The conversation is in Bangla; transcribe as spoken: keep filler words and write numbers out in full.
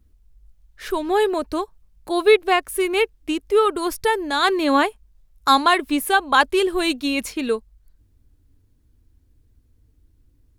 সময়মতো কোভিড ভ্যাকসিনের দ্বিতীয় ডোজটা না নেওয়ায় আমার ভিসা বাতিল হয়ে গিয়েছিল।